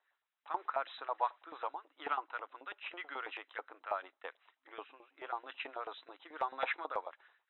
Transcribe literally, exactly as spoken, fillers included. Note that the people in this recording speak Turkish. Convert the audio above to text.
tam karşısına baktığı zaman İran tarafında Çin'i görecek yakın tarihte. Biliyorsunuz İran'la Çin arasındaki bir anlaşma da var.